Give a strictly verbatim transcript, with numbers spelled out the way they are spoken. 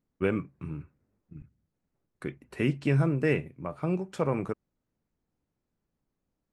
웬, 음, 음. 그, 돼 있긴 한데, 막 한국처럼 그,